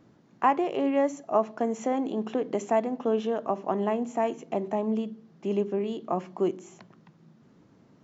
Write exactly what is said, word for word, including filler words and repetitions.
Other areas of concern include the sudden closure of online sites and timely delivery of goods.